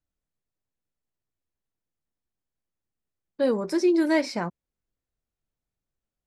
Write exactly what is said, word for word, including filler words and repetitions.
对，我最近就在想。